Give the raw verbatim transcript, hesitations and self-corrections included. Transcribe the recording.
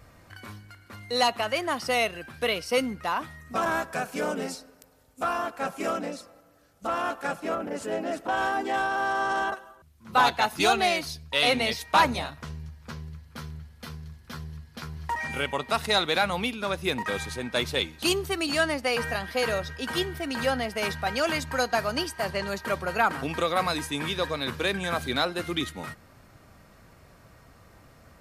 La cadena SER presenta... Vacaciones, vacaciones, vacaciones en España. Vacaciones en España. Reportaje al verano mil novecientos sesenta y seis. quince millones de extranjeros y quince millones de españoles protagonistas de nuestro programa. Un programa distinguido con el Premio Nacional de Turismo.